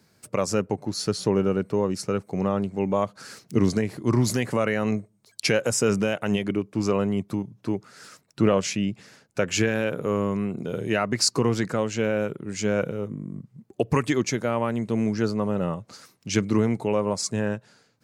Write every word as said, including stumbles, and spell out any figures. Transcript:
V Praze pokus se Solidaritou a výsledek v komunálních volbách různých, různých variant ČSSD a někdo tu zelení, tu, tu, tu další. Takže um, já bych skoro říkal, že, že um, oproti očekáváním to může znamenat, že v druhém kole vlastně